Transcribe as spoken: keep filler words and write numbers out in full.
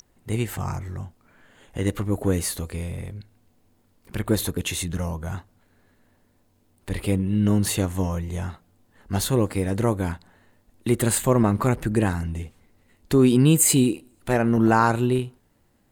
devi farlo. Ed è proprio questo che, per questo che ci si droga, perché non si ha voglia, ma solo che la droga li trasforma ancora più grandi. Tu inizi per annullarli